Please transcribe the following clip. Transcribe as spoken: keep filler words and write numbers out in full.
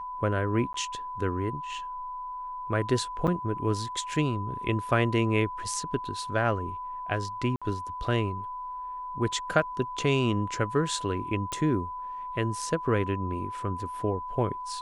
When I reached the ridge, my disappointment was extreme in finding a precipitous valley as deep as the plain, which cut the chain transversely in two and separated me from the four points.